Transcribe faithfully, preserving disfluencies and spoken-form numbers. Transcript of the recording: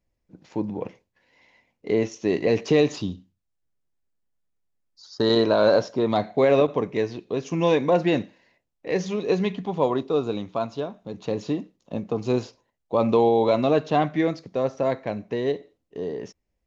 Fútbol. Este, el Chelsea. Sí, la verdad es que me acuerdo porque es, es uno de, más bien, es, es mi equipo favorito desde la infancia, el Chelsea. Entonces, cuando ganó la Champions, que todavía estaba Kanté,